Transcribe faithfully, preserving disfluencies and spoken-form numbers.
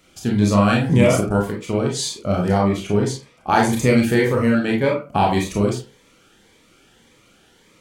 Student design yeah. is the perfect choice, uh, the obvious choice. Eyes of Tammy Faye for hair and makeup, obvious choice.